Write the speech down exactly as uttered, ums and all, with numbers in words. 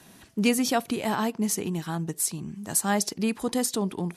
die sich auf die Ereignisse in Iran beziehen. Das heißt, die Proteste und